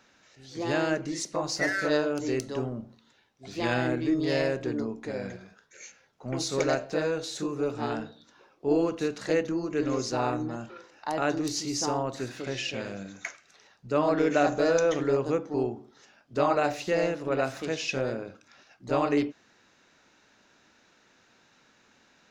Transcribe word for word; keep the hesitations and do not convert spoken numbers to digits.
Viens, dispensateur des dons, viens, lumière de nos cœurs, consolateur souverain, hôte très doux de nos âmes, adoucissante fraîcheur. Dans le labeur, le repos, dans la fièvre, la fraîcheur, dans les